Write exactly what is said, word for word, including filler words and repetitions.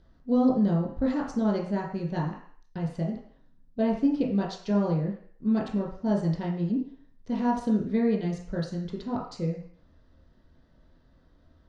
"Well, no, perhaps not exactly that," I said, "but I think it much jollier, much more pleasant, I mean, to have some very nice person to talk to."